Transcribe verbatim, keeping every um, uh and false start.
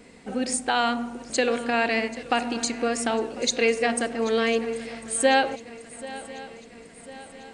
vârsta celor care participă sau își trăiesc viața pe online, să